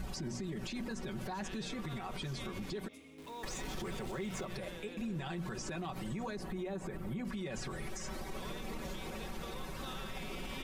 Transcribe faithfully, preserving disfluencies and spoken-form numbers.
and see your cheapest and fastest shipping options from different with the rates up to eighty-nine percent off U S P S and U P S rates.